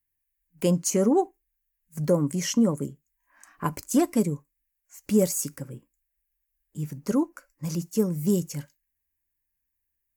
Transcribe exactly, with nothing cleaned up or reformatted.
гончару в дом вишневый, аптекарю в персиковый. И вдруг налетел ветер.